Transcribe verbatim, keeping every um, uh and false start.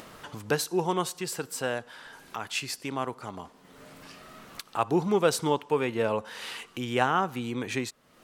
v bezúhonnosti srdce a čistýma rukama. A Bůh mu ve snu odpověděl, já vím, že jsi